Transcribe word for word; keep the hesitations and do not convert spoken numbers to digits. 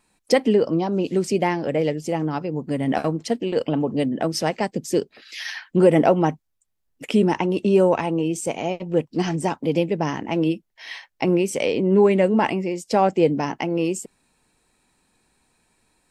chất lượng nha. Lucy đang ở đây là Lucy đang nói về một người đàn ông chất lượng, là một người đàn ông soái ca thực sự, người đàn ông mà khi mà anh ấy yêu, anh ấy sẽ vượt ngàn dặm để đến với bạn, anh ấy anh ấy sẽ nuôi nấng bạn, anh sẽ cho tiền bạn, anh ấy sẽ